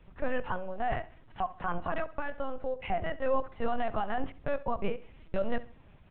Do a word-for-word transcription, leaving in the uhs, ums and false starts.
학교를 방문해 석탄 화력발전소 폐쇄 지역 지원에 관한 특별법이 연립